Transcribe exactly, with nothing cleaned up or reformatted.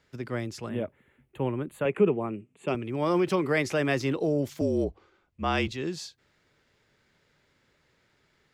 for the Grand Slam yep. tournament. So he could have won so many more. And we're talking Grand Slam as in all four majors.